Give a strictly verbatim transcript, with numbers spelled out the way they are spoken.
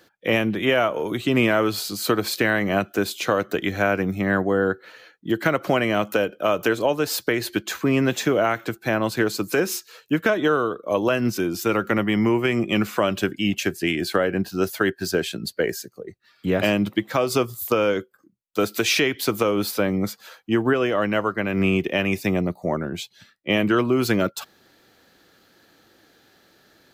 And yeah, Heaney, I was sort of staring at this chart that you had in here where you're kind of pointing out that uh, there's all this space between the two active panels here. So this, you've got your uh, lenses that are going to be moving in front of each of these, right, into the three positions, basically. Yes. And because of the The, the shapes of those things, you really are never going to need anything in the corners. And you're losing a ton